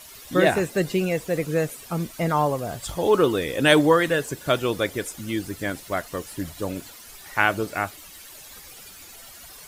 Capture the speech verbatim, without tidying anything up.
versus yeah. the genius that exists um, in all of us. Totally. And I worry that it's a cudgel that gets used against Black folks who don't have those af-